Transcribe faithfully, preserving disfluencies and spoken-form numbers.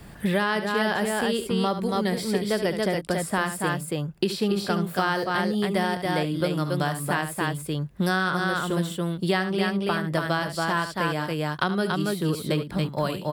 ꯔꯥꯖ꯭ꯌ ꯑꯁꯤ ꯃꯕꯨꯛꯅ ꯁꯤꯠꯂꯒ ꯆꯠꯄ ꯁꯥꯁꯤꯡ, ꯏꯁꯤꯡ ꯀꯪꯐꯥꯜ ꯑꯅꯤꯗ ꯂꯩꯕ ꯉꯝꯕ ꯁꯥꯁꯤꯡ, ꯉꯥ ꯑꯃꯁꯨꯡ ꯌꯥꯡꯂꯦꯟ ꯄꯥꯟꯗꯕ ꯁꯥ ꯀꯌꯥ ꯑꯃꯒꯤꯁꯨ ꯂꯩꯐꯝ ꯑꯣꯏ꯫